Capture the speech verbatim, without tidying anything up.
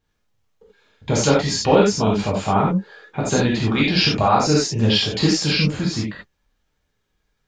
Das Lattice-Boltzmann-Verfahren hat seine theoretische Basis in der statistischen Physik.